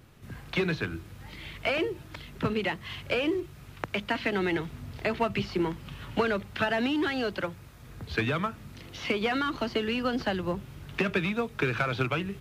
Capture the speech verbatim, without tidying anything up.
¿Quién es él? Él, pues mira, él está fenómeno, es guapísimo. Bueno, para mí no hay otro. ¿Se llama? Se llama José Luis Gonzalvo. ¿Te ha pedido que dejaras el baile?